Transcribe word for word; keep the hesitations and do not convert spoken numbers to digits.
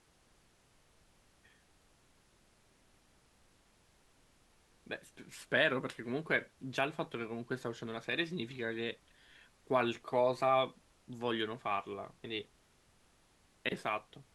Beh, sp- spero, perché comunque già il fatto che comunque sta uscendo una serie significa che qualcosa vogliono farla. Quindi, esatto.